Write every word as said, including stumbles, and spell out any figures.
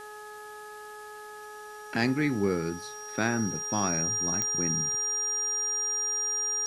Angry words fan the fire like wind.